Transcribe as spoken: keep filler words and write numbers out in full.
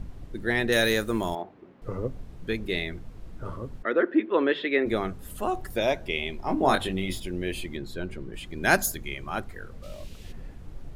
the granddaddy of them all. Uh-huh. Big game. Uh-huh. Are there people in Michigan going, fuck that game? I'm watching Eastern Michigan, Central Michigan. That's the game I care about.